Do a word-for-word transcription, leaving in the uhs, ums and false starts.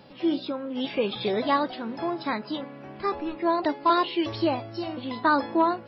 巨熊与水蛇妖成功抢镜，大变装的花絮片近日曝光。